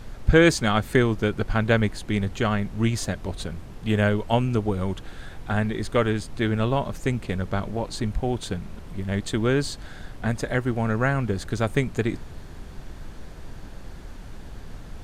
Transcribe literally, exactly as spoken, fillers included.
Personally, I feel that the pandemic's been a giant reset button, you know, on the world, and it's got us doing a lot of thinking about what's important, you know, to us and to everyone around us, because I think that it